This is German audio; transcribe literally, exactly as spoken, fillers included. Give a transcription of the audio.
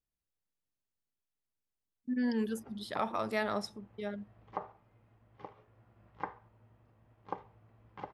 Hm, das würde ich auch, auch gerne ausprobieren.